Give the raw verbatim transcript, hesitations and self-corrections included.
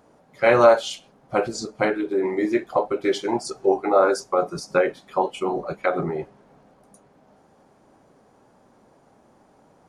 Kailash participated in music competitions organized by the State Cultural Academy.